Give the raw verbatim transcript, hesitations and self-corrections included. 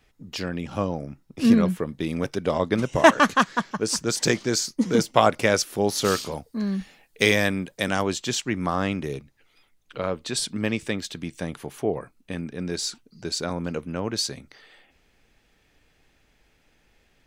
journey home, you mm. know, from being with the dog in the park. let's let's take this this podcast full circle. Mm. And and I was just reminded of just many things to be thankful for in, in this this element of noticing.